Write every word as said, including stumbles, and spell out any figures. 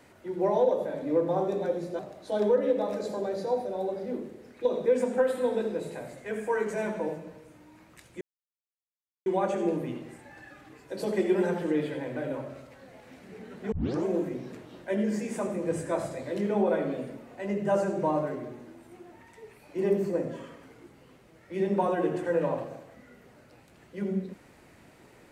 You, we're all a family. We're bonded by this stuff. So I worry about this for myself and all of you. Look, there's a personal litmus test. If, for example, you, you watch a movie. It's okay, you don't have to raise your hand, I know. You watch a movie, and you see something disgusting, and you know what I mean, and it doesn't bother you. You didn't flinch. You didn't bother to turn it off. You